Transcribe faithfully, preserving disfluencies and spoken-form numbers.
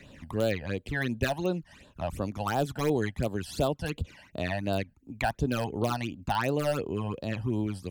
Great. Uh, Kieran Devlin uh, from Glasgow, where he covers Celtic, and uh, got to know Ronnie Deila, who, who is the